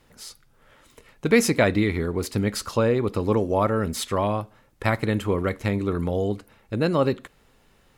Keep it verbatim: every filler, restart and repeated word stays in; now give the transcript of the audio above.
The basic idea here was to mix clay with a little water and straw, pack it into a rectangular mold, and then let it